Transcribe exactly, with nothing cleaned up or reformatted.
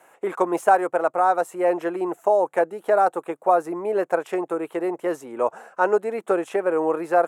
Il commissario per la privacy Angeline Falk ha dichiarato che quasi milletrecento richiedenti asilo hanno diritto a ricevere un risarcimento